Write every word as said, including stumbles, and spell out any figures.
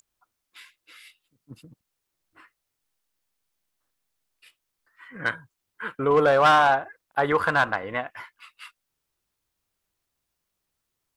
รู้เลยว่าอายุขนาดไหนเนี่ย